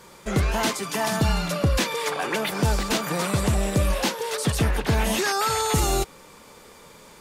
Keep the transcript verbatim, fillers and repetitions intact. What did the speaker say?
I love, love, love it. So talk about it. You